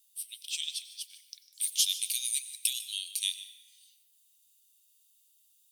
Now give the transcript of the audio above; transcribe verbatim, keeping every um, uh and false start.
from an opportunity perspective. Actually, because I think the guild market